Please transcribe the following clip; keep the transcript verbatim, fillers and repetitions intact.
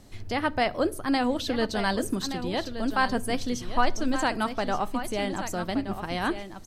Der hat bei uns an der Hochschule Journalismus studiert und war tatsächlich heute Mittag noch bei der offiziellen Absolventenfeier.